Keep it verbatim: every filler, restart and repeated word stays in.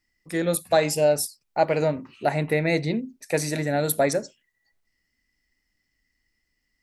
que los paisas, ah, perdón, la gente de Medellín, es que así se le dicen a los paisas,